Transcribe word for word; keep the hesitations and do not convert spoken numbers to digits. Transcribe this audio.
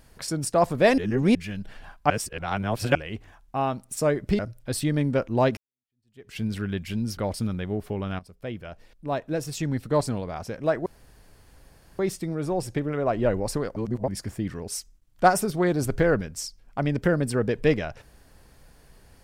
and stuff event in the region. Um, so people assuming that like Egyptians' religions forgotten and they've all fallen out of favor. Like, let's assume we've forgotten all about it. Like, wasting resources. People are gonna be like, "Yo, what's the with these cathedrals?" That's as weird as the pyramids. I mean, the pyramids are a bit bigger.